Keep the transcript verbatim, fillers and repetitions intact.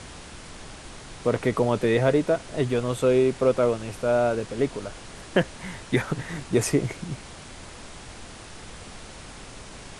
Porque como te dije ahorita, eh, yo no soy protagonista de película. Yo, yo sí.